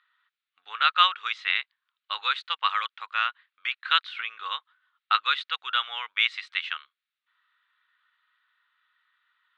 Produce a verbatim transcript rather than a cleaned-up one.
বোনাকাউড হৈছে অগস্ত্য পাহাৰত থকা বিখ্যাত শৃংগ আগস্ত্যকুডামৰ বেছ ষ্টেচন।